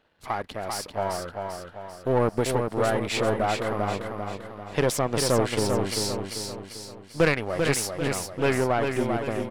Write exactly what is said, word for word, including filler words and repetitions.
podcasts, podcasts are, are, or bushwick variety show dot com. Hit us on the socials. But anyway, just, just live your life, do your thing.